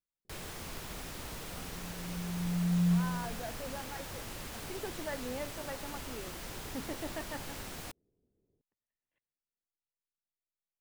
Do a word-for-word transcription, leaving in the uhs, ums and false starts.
Ah, já, você já vai ter. Assim que eu tiver dinheiro, você vai ter uma cliente.